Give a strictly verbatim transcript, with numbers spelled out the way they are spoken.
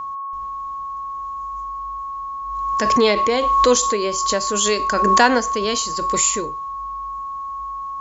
Так не опять то что я сейчас уже когда настоящий запущу